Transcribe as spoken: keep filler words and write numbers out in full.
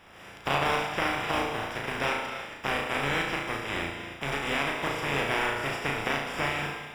to conduct an energy review, and the adequacy of our existing debt plan